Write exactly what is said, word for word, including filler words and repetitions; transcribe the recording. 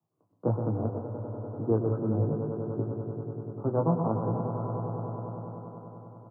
personnel, idéal de primaire, regardant par la fenêtre.